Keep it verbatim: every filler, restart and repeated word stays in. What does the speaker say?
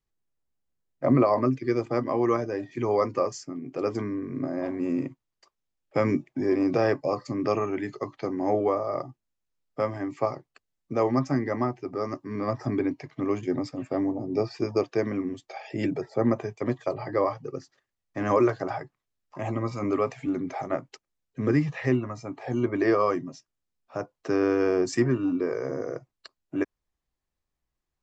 يا عم لو عملت كده فاهم، اول واحد هيشيل هو انت اصلا، انت لازم يعني فاهم، يعني ده هيبقى اصلا ضرر ليك اكتر ما هو فاهم هينفعك. لو مثلا جمعت بين- مثلا بين التكنولوجيا مثلا فاهم والهندسة، تقدر تعمل المستحيل، بس فاهم ما تعتمدش على حاجة واحدة بس. يعني هقول لك على حاجة، احنا مثلا دلوقتي في الامتحانات لما تيجي تحل مثلا، تحل بالاي اي مثلا، هتسيب